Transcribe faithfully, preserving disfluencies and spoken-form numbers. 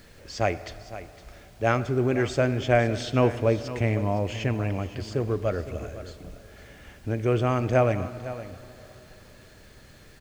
sight. Down through the winter sunshine, snowflakes came all shimmering like the silver butterflies. And it goes on telling,